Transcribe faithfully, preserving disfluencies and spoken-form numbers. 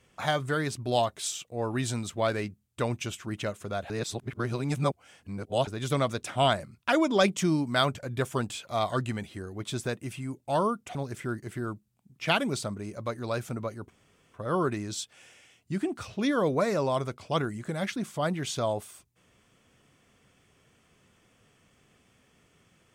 have various blocks or reasons why they don't just reach out for that healing, even though they just don't have the time. I would like to mount a different uh, argument here, which is that if you are, if you're, if you're chatting with somebody about your life and about your priorities, you can clear away a lot of the clutter. You can actually find yourself